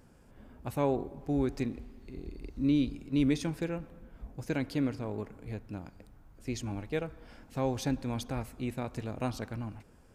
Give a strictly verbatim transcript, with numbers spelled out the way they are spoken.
að þá búum við til ný, ný misjón fyrir hann og þegar hann kemur þá úr hérna, því sem hann var að gera, þá sendum við hann stað í það til að rannsaka nánar.